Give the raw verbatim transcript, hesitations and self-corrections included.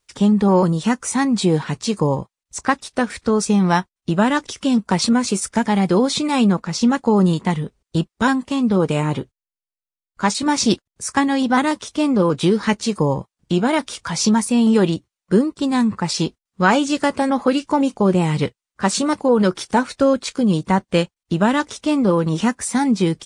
県道にひゃくさんじゅうはちごう、須賀北不等線は、茨城県鹿嶋市須賀から道市内の鹿島港に至る一般県道である。鹿島市、須賀の茨城県道じゅうはちごう、茨城鹿島線より、分岐南下し、Y 字型の掘り込み港である、鹿島港の北不等地区に至って、茨城県道にひゃくさんじゅうき